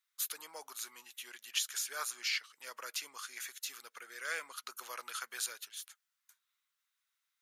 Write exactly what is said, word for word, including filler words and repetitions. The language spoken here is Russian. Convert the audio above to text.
что не могут заменить юридически связывающих, необратимых и эффективно проверяемых договорных обязательств.